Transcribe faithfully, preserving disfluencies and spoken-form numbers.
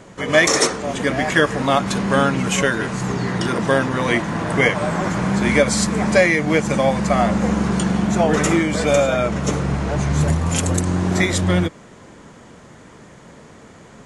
We make it, but you got to be careful not to burn the sugar. It'll burn really quick. So you got to stay with it all the time. So we're going to use a teaspoon.